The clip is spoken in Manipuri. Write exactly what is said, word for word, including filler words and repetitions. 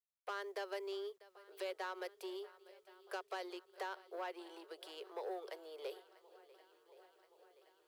ꯄꯥꯟꯗꯚꯅꯤ, ꯚꯦꯗꯃꯇꯤ, ꯀꯄꯥꯂꯤꯛꯇ ꯋꯥꯔꯤ ꯂꯤꯕꯒꯤ ꯃꯑꯣꯡ ꯑꯅꯤ ꯂꯩ꯫